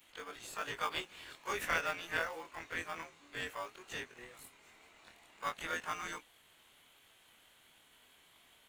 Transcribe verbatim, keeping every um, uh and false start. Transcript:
तो पर हिस्सा लेकर भी कोई फायदा नहीं है और कंपनी थानू बेफालतू चेपदे आ। बाकी भाई थानू